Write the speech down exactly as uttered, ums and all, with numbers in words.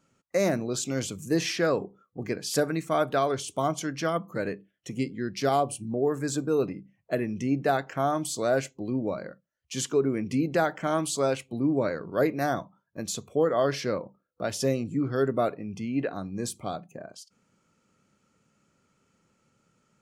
And listeners of this show will get a seventy-five dollars sponsored job credit to get your jobs more visibility at Indeed.com slash Blue Wire. Just go to Indeed.com slash Blue Wire right now and support our show by saying you heard about Indeed on this podcast.